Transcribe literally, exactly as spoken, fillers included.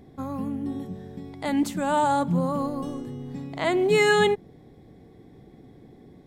And troubled, and you